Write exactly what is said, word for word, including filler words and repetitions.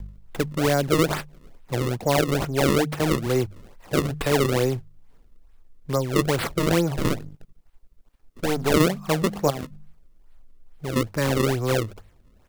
took the idea and replied with very timidly, hesitatingly, but with a stirring heart, for there of the flat where the family lived.